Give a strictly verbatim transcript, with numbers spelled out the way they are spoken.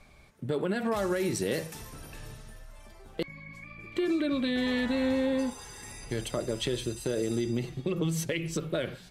But whenever I raise it, it diddle diddle diddle. You're a twat, go cheers for the thirty and leave me love sakes alone.